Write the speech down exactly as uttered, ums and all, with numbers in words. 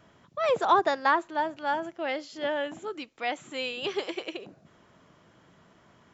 Why is all the last last last question so depressing